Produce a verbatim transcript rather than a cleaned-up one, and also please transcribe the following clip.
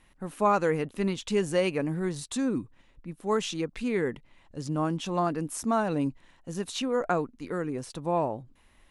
Her father had finished his egg and hers too, before she appeared, as nonchalant and smiling as if she were out the earliest of all.